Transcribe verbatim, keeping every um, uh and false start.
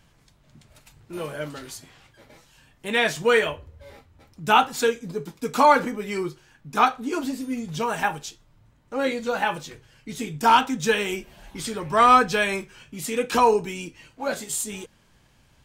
Lord have mercy. And as well, Doctor so the, the cards people use, Doctor you don't see John Havlicek. I mean, you John Havlicek. You see Doctor J, you see LeBron James, you see the Kobe. What else you see?